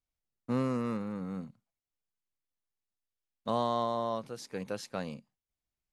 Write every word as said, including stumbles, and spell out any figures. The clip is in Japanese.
うんうんうんうん。ああ、確かに確かに。